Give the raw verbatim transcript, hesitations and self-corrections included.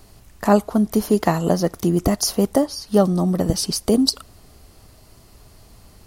Cal quantificar les activitats fetes i el nombre d'assistents